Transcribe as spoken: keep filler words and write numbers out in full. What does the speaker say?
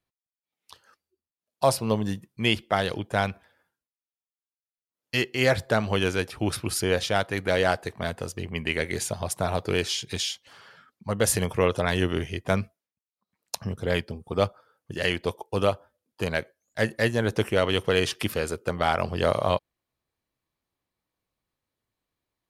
Azt mondom, hogy így négy pálya után értem, hogy ez egy húsz plusz éves játék, de a játék mellett az még mindig egészen használható, és, és majd beszélünk róla talán jövő héten, amikor eljutunk oda, hogy eljutok oda, tényleg egy, egyenre tökéletes vagyok vele, és kifejezetten várom, hogy a, a